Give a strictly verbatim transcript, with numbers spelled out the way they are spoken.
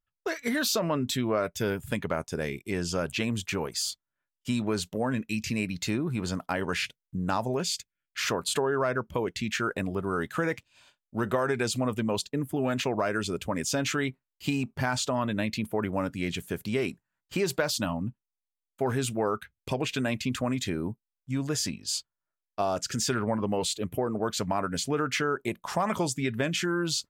Here's someone to uh, to think about today is uh, James Joyce. He was born in eighteen eighty-two. He was an Irish novelist, short story writer, poet, teacher, and literary critic, regarded as one of the most influential writers of the twentieth century. He passed on in nineteen forty-one at the age of fifty-eight. He is best known for his work published in nineteen twenty-two, Ulysses. Uh, it's considered one of the most important works of modernist literature. It chronicles the adventures